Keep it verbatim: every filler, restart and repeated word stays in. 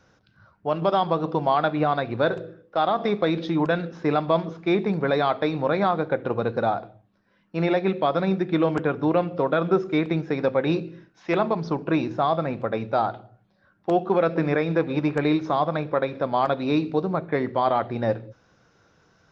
ஒன்பதாம் வகுப்பு மாணவியான இவர் கராத்தே பயிற்சியுடன் சிலம்பம், ஸ்கேட்டிங் விளையாட்டை முறையாக கற்று வருகிறார். இந்நிலையில் பதினைந்து கிலோமீட்டர் தூரம் தொடர்ந்து ஸ்கேட்டிங் செய்தபடி சிலம்பம் சுற்றி சாதனை படைத்தார். போக்குவரத்து நிறைந்த வீதிகளில் சாதனை படைத்த மாணவியை பொதுமக்கள் பாராட்டினர்.